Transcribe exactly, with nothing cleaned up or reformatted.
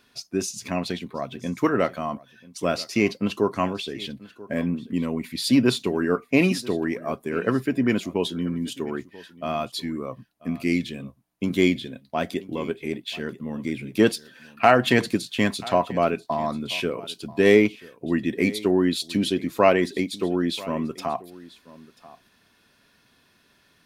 This is Conversation Project, and twitter.com slash th underscore conversation. And, you know, if you see this story or any story out there, every fifty minutes we post a new news story uh, to um, engage in. Engage in it. Like it, love it, hate it, share it. The more engagement it gets, higher chance it gets a chance to talk about it on the shows. Today, we did eight stories, Tuesday through Fridays, eight stories from the top